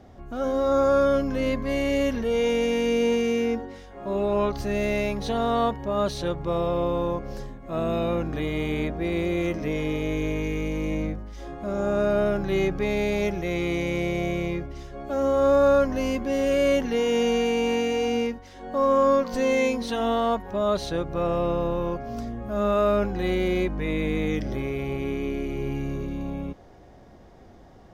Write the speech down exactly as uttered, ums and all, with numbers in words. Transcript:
only believe. All things are possible, only believe. Only believe, only believe. All things are possible, only believe.